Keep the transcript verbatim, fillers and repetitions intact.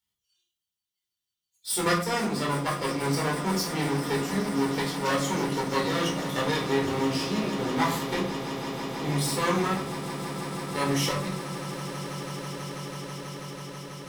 Ce matin, nous allons, partager, nous allons continuer notre étude, notre exploration, notre voyage à travers l'évangile de Marc. Nous sommes dans le chapitre